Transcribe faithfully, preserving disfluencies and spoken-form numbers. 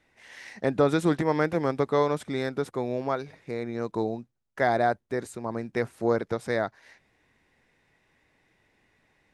Entonces, últimamente me han tocado unos clientes con un mal genio, con un carácter sumamente fuerte, o sea,